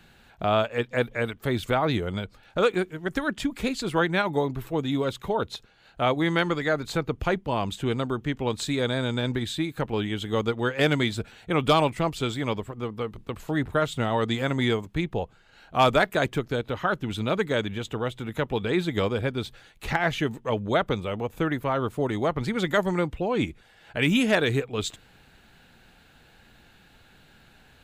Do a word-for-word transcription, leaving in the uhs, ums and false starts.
uh, at, at, at face value. And uh, there are two cases right now going before the U S courts. Uh, we remember the guy that sent the pipe bombs to a number of people on C N N and N B C a couple of years ago that were enemies. You know, Donald Trump says, you know, the the, the, the free press now are the enemy of the people. Uh, that guy took that to heart. There was another guy that just arrested a couple of days ago that had this cache of, of weapons, about thirty-five or forty weapons. He was a government employee, and he had a hit list